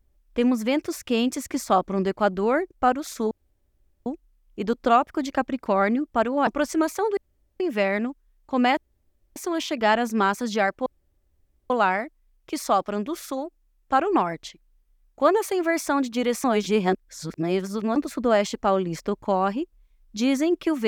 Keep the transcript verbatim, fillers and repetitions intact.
Temos ventos quentes que sopram do Equador para o sul e do Trópico de Capricórnio para o oeste. Com a aproximação do inverno, começam a chegar as massas de ar polar que sopram do sul para o norte. Quando essa inversão de direções de ventos no sudoeste paulista ocorre, dizem que o